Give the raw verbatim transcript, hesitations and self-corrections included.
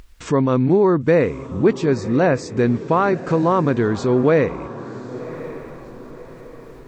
from Amur Bay, which is less than five kilometers away.